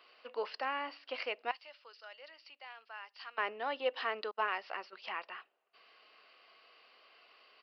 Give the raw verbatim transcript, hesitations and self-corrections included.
گفته است که خدمت فضاله رسیدم و تمنای پند و وعظ از او کردم.